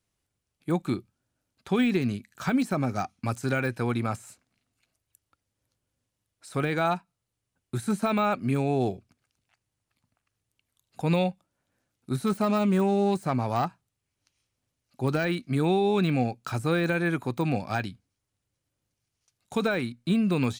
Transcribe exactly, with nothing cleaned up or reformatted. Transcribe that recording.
よくトイレに神様が祀られております。それが臼様明王。この臼様明王様は五代明王にも数えられることもあり、古代インドの